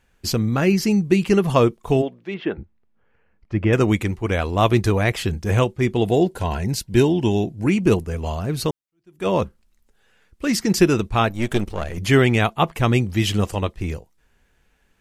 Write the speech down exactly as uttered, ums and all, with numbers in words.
this amazing beacon of hope called Vision. Together we can put our love into action to help people of all kinds build or rebuild their lives on the truth of God. Please consider the part you can play during our upcoming Vision-a-thon appeal.